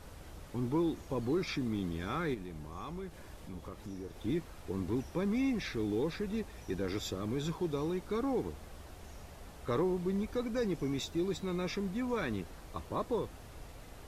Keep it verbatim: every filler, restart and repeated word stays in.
Он был побольше меня или мамы, но, как ни верти, он был поменьше лошади и даже самой захудалой коровы. Корова бы никогда не поместилась на нашем диване, а папа